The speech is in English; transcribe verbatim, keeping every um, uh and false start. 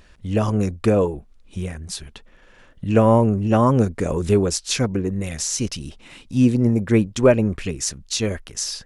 "Long ago," he answered. "Long, long ago there was trouble in their city, even in the great dwelling place of Cherkis.